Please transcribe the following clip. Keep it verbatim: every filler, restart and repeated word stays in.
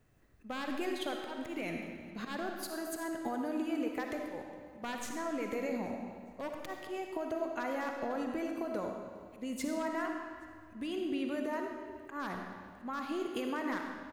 ᱵᱟᱨᱜᱮᱞ ᱥᱚᱛᱟᱵᱫᱤ ᱨᱮᱱ ᱵᱷᱟᱨᱚᱛ ᱥᱚᱨᱮᱥᱟᱱ ᱚᱱᱚᱞᱤᱭᱟᱹ ᱞᱮᱠᱟᱛᱮᱠᱚ ᱵᱟᱪᱷᱱᱟᱣ ᱞᱮᱫᱮ ᱨᱮᱦᱚᱸ ᱚᱠᱛᱟᱠᱤᱭᱟᱹ ᱠᱚᱫᱚ ᱟᱭᱟᱜ ᱚᱞᱵᱤᱞ ᱠᱚᱫᱚ ᱨᱤᱡᱷᱟᱹᱣᱟᱱᱟᱜ, ᱵᱤᱱ ᱵᱤᱵᱟᱹᱫᱟᱱ ᱟᱨ ᱢᱟᱹᱦᱤᱨ ᱮᱢᱟᱱᱟᱜ